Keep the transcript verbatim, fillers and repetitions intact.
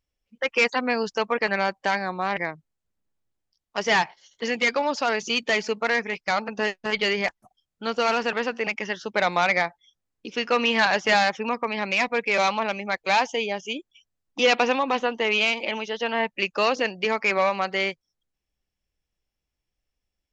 Fíjate que esa me gustó porque no era tan amarga. O sea, se sentía como suavecita y súper refrescante. Entonces yo dije, no toda la cerveza tiene que ser súper amarga. Y fui con mis, a- o sea, fuimos con mis amigas porque llevábamos la misma clase y así. Y la pasamos bastante bien. El muchacho nos explicó, se dijo que llevaba más de